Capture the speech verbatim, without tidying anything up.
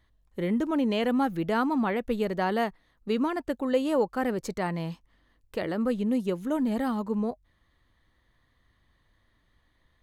ரெண்டு மணி நேரமா விடாம மழை பெய்யறதால விமானத்துக்குள்ளயே உட்கார வச்சுட்டானே, கிளம்ப இன்னும் எவ்ளோ நேரம் ஆகுமோ?